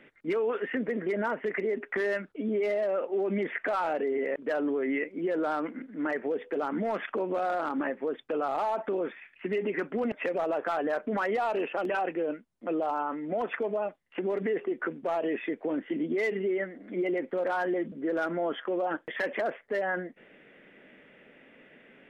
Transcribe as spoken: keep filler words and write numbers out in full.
Eu sunt înclinat să cred că e o mișcare de-a lui. El a mai fost pe la Moscova, a mai fost pe la Atos, se vede că pune ceva la cale. Acum iarăși aleargă la Moscova, se vorbește că are și consilieri electorale de la Moscova și această